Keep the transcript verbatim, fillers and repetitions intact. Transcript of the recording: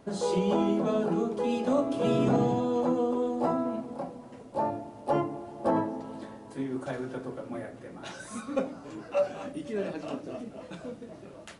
私はドキドキよという替え歌とかもやってます。いきなり始まっちゃう。